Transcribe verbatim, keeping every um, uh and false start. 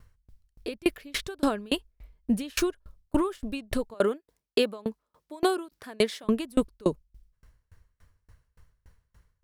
এটি খ্রিষ্টধর্মে যীশুর ক্রুশবিদ্ধকরণ এবং পুনরুত্থানের সঙ্গে যুক্ত।